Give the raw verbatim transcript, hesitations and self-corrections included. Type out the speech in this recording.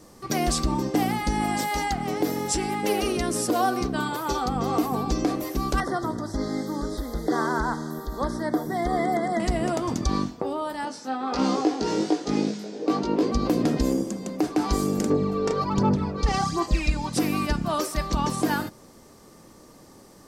Me esconder de minha solidão, mas eu não consigo tirar você do meu coração. Mesmo que um dia você possa